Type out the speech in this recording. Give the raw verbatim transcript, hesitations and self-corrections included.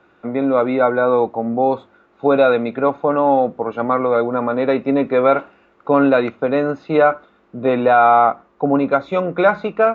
también lo había hablado con vos fuera de micrófono, por llamarlo de alguna manera, y tiene que ver con la diferencia de la comunicación clásica